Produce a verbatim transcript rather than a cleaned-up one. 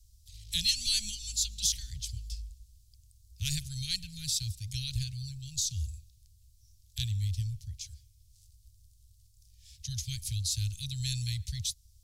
And in my moments of discouragement, I have reminded myself that God had only one son, and he made him a preacher. George Whitefield said, other men may preach